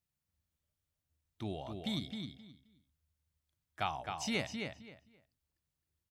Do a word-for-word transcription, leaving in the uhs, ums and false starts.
躲避、稿件、